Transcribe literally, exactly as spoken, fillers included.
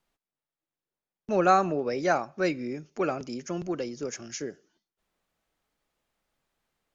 穆拉姆维亚位于布朗迪中部的一座城市。